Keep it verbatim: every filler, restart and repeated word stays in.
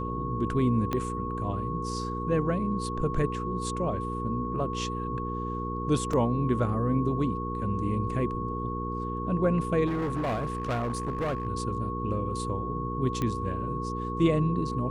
between the different kinds, there reigns perpetual strife and bloodshed, the strong devouring the weak and the incapable, and when failure of life clouds the brightness of that lower soul which is theirs, the end is not